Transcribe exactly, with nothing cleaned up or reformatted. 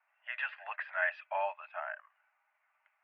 He just looks nice all the time.